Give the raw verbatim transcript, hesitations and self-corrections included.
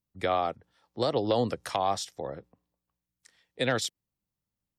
God, let alone the cost for it. In our